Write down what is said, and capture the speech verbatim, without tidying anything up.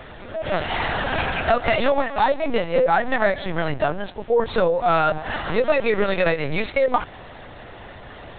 Okay, you know what? I think that it, I've never actually really done this before, so uh, it might be a really good idea. You stand by.